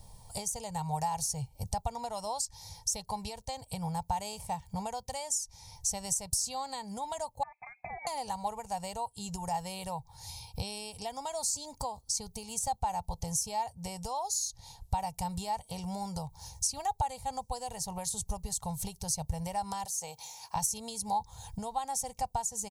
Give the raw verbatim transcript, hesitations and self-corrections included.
es el enamorarse. Etapa número dos, se convierten en una pareja. Número tres, se decepcionan. Número cuatro, el amor verdadero y duradero. Eh, la número cinco se utiliza para potenciar de dos para cambiar el mundo. Si una pareja no puede resolver sus propios conflictos y aprender a amarse a sí mismo, no van a ser capaces de